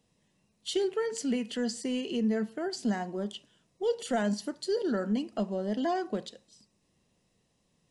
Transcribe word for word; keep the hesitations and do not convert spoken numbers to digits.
Children's literacy in their first language will transfer to the learning of other languages.